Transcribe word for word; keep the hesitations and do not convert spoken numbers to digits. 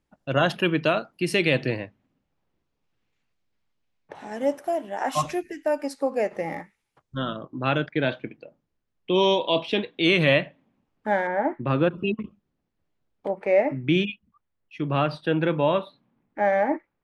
राष्ट्रपिता किसे कहते हैं? भारत का ऑप- राष्ट्रपिता किसको कहते हैं? हाँ, भारत के राष्ट्रपिता। तो ऑप्शन ए है हाँ। भगत सिंह। ओके। बी सुभाष चंद्र बोस। हाँ।